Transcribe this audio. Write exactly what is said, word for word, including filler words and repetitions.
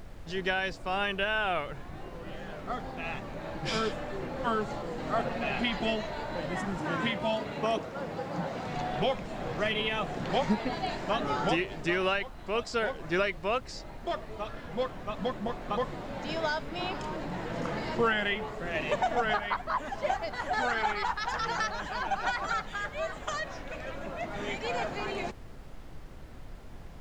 Did you guys find out? Earth, Earth, Earth, Earth, people, people, book, book, radio, book, book. Do you, do you like books or do you like books? Book, book, book, book, book, book. Do you love me? Pretty, pretty, pretty, pretty.